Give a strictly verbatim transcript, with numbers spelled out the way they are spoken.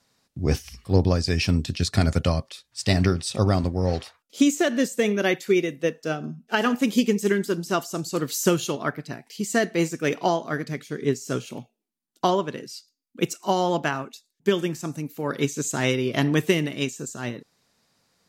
with globalization to just kind of adopt standards around the world. He said this thing that I tweeted that um, I don't think he considers himself some sort of social architect. He said basically all architecture is social. All of it is. It's all about building something for a society and within a society.